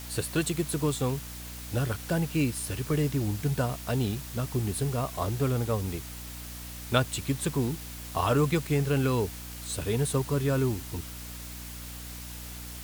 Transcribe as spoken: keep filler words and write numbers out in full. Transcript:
శస్త్రచికిత్స కోసం నా రక్తానికి సరిపడేది ఉంటుందా అని నాకు నిజంగా ఆందోళనగా ఉంది. నా చికిత్సకు ఆరోగ్య కేంద్రంలో సరైన సౌకర్యాలు